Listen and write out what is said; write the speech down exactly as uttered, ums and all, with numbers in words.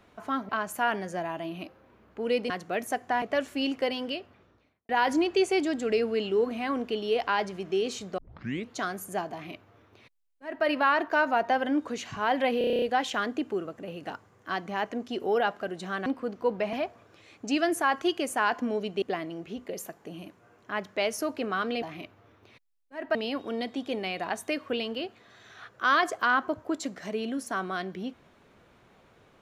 आसार नज़र आ रहे हैं। पूरे दिन आज बढ़ सकता है, बेहतर फील करेंगे। राजनीति से जो जुड़े हुए लोग हैं उनके लिए आज विदेश दौरे के चांस ज़्यादा हैं। घर परिवार का वातावरण खुशहाल रहेगा, शांतिपूर्वक रहेगा। आध्यात्म की ओर आपका रुझान खुद को बह जीवन साथी के साथ मूवी दे प्लानिंग भी कर सकते हैं। आज पैसों के मामले हैं, घर पर में उन्नति के नए रास्ते खुलेंगे। आज आप कुछ घरेलू सामान भी